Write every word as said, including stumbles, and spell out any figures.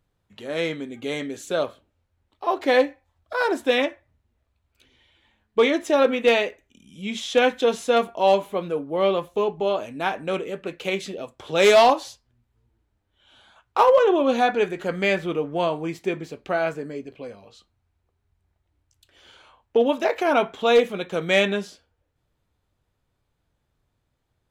The game and the game itself. Okay, I understand. But you're telling me that you shut yourself off from the world of football and not know the implication of playoffs? I wonder what would happen if the Commanders would have won. Would he still be surprised they made the playoffs? But with that kind of play from the Commanders,